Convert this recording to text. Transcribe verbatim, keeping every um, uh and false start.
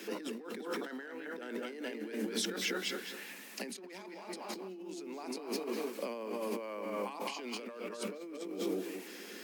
His work is primarily done in and with the Scriptures. And so we have lots of tools and lots of, of, of uh, options at our disposal.